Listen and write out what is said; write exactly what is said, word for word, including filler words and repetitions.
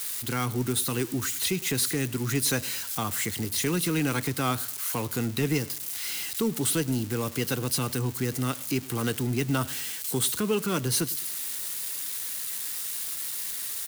Dráhu dostali už tři české družice a všechny tři letěly na raketách Falcon devět. Tou poslední byla dvacátého pátého května i Planetum jedna. Kostka velká deset